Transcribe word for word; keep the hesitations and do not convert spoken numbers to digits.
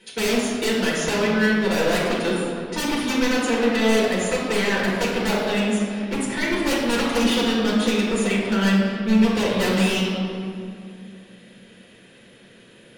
space in my sewing room that I like to just take a few minutes every day. I sit there, I think about things. It's kind of like meditation and munching at the same time. You get that yummy